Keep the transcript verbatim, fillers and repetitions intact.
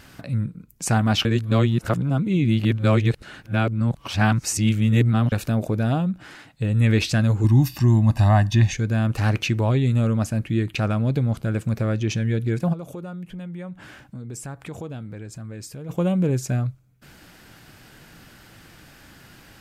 این سرمشق لایه قبلم دیگه لایه لب شمسی وینه من رفتم خودم نوشتن حروف رو متوجه شدم، ترکیب‌های اینا رو مثلا توی کلمات مختلف متوجه شدم، یاد گرفتم. حالا خودم میتونم بیام به سبک خودم برسم و استایل خودم برسم.